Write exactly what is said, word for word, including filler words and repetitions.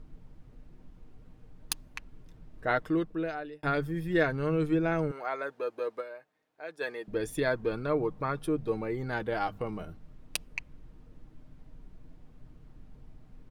Kaklo kple alĩha vivia nyɔnuvi la ŋu ale gbegbe be edze nɛ gbe sia gbe ne wòkpã tso dome yina ɖe aƒe me.